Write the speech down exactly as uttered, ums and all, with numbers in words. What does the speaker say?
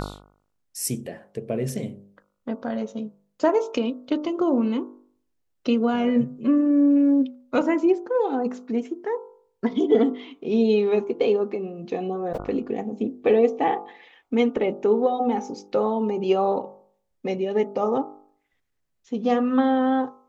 cita, ¿te parece? Me parece. ¿Sabes qué? Yo tengo una que A igual, ver. mm, o sea, sí es como explícita. Y ves que te digo que yo no veo películas así, pero esta me entretuvo, me asustó, me dio, me dio de todo. Se llama